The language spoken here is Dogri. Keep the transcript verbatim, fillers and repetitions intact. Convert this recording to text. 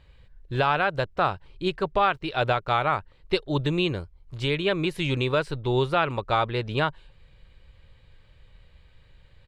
लारा दत्ता इक भारती अदाकारा ते उद्यमी न जेह्‌ड़ियां मिस यूनिवर्स दो ज्हार मकाबले दियां